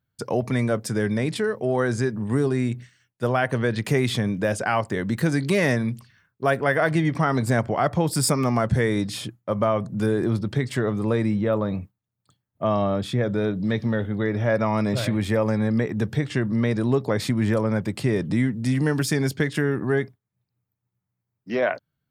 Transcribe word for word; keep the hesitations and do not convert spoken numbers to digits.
opening up to their nature, or is it really the lack of education that's out there? Because again, like like I'll give you a prime example. I posted something on my page about the, it was the picture of the lady yelling. Uh, she had the Make America Great hat on, and right. she was yelling, and made, the picture made it look like she was yelling at the kid. Do you do you remember seeing this picture, Rick? Yeah.